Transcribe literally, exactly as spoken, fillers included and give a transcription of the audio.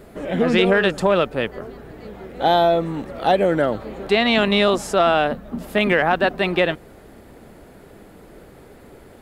Has he heard of toilet paper? Um, I don't know. Danny O'Neil's uh, finger, how'd that thing get him?